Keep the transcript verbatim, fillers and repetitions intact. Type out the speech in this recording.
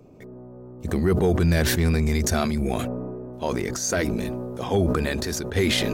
You can rip open that feeling anytime you want. All the excitement, the hope and anticipation,